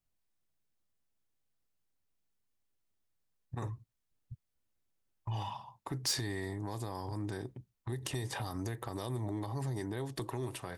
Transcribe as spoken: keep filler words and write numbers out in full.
응. 아, 그치. 맞아. 근데 왜 이렇게 잘 안 될까? 나는 뭔가 항상 옛날부터 그런 걸 좋아해.